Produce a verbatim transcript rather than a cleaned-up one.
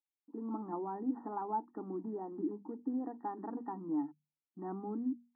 mengawali selawat kemudian diikuti rekan-rekannya. Namun,